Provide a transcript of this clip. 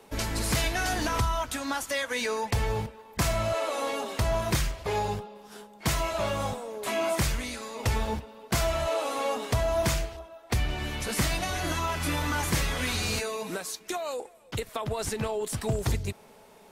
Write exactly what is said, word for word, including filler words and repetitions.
So sing along to my stereo. Let's go. If I was an old school fifty